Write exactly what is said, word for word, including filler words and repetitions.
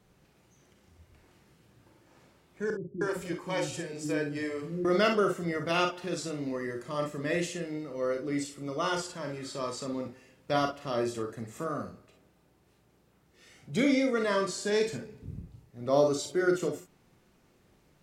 Here are a few questions that you remember from your baptism or your confirmation, or at least from the last time you saw someone baptized or confirmed. Do you renounce Satan and all the spiritual